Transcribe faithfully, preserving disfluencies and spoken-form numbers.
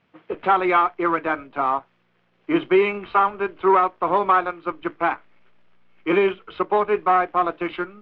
Italia Irredenta, is being sounded throughout the home islands of Japan. It is supported by politicians,